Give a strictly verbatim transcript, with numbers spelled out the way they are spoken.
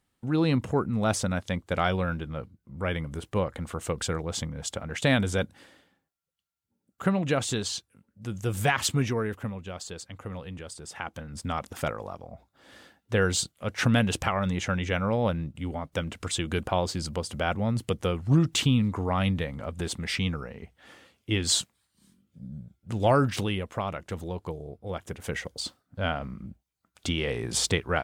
really important lesson I think that I learned in the writing of this book, and for folks that are listening to this to understand, is that criminal justice, the, the vast majority of criminal justice and criminal injustice happens not at the federal level. There's a tremendous power in the attorney general, and you want them to pursue good policies as opposed to bad ones. But the routine grinding of this machinery is largely a product of local elected officials, um, D As, state reps.